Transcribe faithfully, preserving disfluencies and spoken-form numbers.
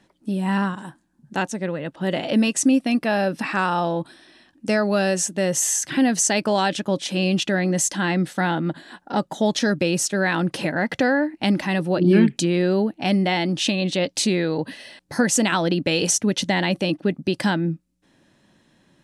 Yeah, that's a good way to put it. It makes me think of how there was this kind of psychological change during this time from a culture based around character and kind of what mm-hmm. you do, and then change it to personality based, which then I think would become